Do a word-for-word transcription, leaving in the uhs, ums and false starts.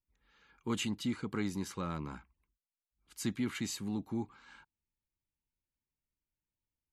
Очень тихо произнесла она. Вцепившись в Луку,